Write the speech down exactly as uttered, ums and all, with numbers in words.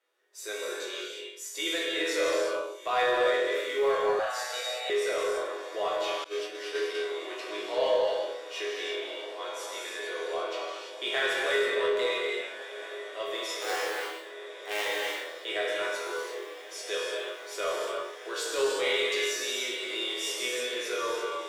Similar team. Steven Izzo. By the way, if you are watching Izzo watch, which you should be, which we all should be on Steven Izzo watch, he has played one game of these three, and he has not scored still. So we're still waiting to see the Steven Izzo